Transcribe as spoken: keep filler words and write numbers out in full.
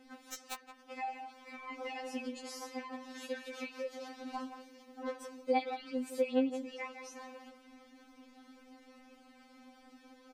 Let me see into the other side.